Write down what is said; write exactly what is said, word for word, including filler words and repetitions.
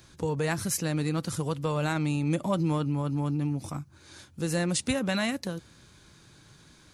פה ביחס למדינות אחרות בעולם היא מאוד מאוד מאוד מאוד נמוכה. וזה משפיע בין היתר.